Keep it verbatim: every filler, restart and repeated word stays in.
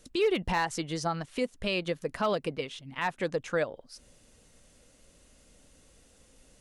Disputed passage is on the fifth page of the Kullak edition, after the trills.